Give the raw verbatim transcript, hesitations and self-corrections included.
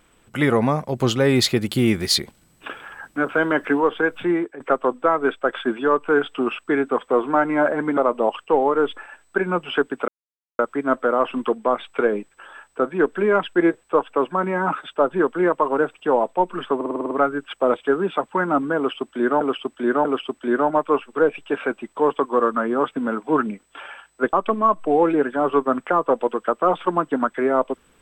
πλήρωμα, όπως λέει η σχετική είδηση. Ναι, θα είμαι ακριβώς έτσι. Εκατοντάδες ταξιδιώτες του Spirit of Tasmania έμειναν σαράντα οκτώ ώρες πριν να τους επιτραπεί να περάσουν το Bass Strait. Τα δύο πλοία, Spirit of Tasmania, στα δύο πλοία απαγορεύτηκε ο απόπλους το βράδυ της Παρασκευής, αφού ένα μέλος του, πληρώ, του, πληρώ, του πληρώματος βρέθηκε θετικό στον κορονοϊό στη Μελβούρνη. Δέκα άτομα που όλοι εργάζονταν κάτω από το κατάστρωμα και μακριά από